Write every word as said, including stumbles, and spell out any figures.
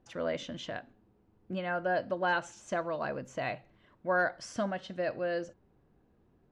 relationship. You know, the, the last several, I would say, where so much of it was